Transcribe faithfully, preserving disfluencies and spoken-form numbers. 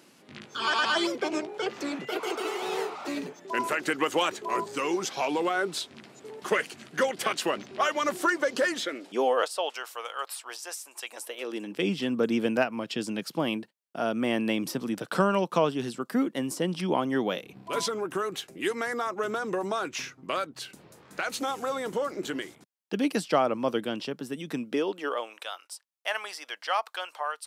Infected with what? Are those holo ads? Quick, go touch one. I want a free vacation. You're a soldier for the Earth's resistance against the alien invasion, but even that much isn't explained. A man named simply the Colonel calls you his recruit and sends you on your way. Listen, recruit, you may not remember much, but that's not really important to me. The biggest draw to Mother Gunship is that you can build your own guns. Enemies either drop gun parts